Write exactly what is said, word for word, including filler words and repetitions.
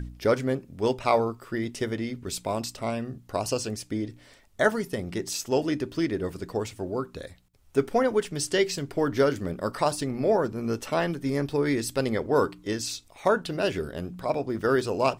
Judgment, willpower, creativity, response time, processing speed, everything gets slowly depleted over the course of a workday. The point at which mistakes and poor judgment are costing more than the time that the employee is spending at work is hard to measure and probably varies a lot